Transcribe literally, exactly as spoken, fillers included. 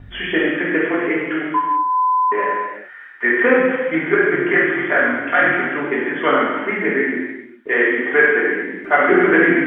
suite à des téléphones et tout. Defense investment case which I'm trying to do in this one, I'm clearly uh, interested in. I'm representing